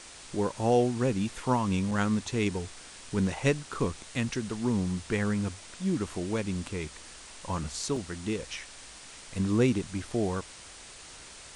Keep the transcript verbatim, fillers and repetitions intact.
were already thronging round the table when the head cook entered the room bearing a beautiful wedding cake on a silver dish, and laid it before